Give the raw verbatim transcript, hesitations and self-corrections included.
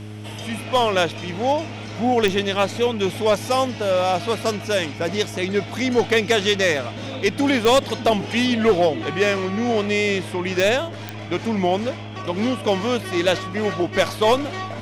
Suspend l'âge pivot pour les générations de soixante à soixante-cinq, c'est-à-dire c'est une prime aux quinquagénaires. Et tous les autres, tant pis, ils l'auront. Eh bien, nous, on est solidaires de tout le monde. Donc nous, ce qu'on veut, c'est l'âge pivot pour personne.